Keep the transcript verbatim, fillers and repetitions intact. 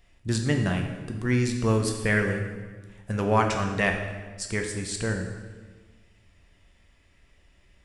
It is midnight, the breeze blows fairly, and the watch on deck scarcely stir.